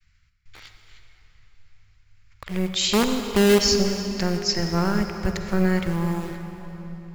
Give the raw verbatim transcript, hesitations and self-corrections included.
включи песню танцевать под фонарем.